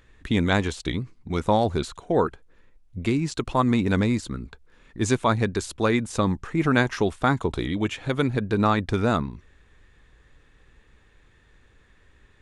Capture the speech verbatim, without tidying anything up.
He in majesty, with all his court, gazed upon me in amazement, as if I had displayed some preternatural faculty which heaven had denied to them.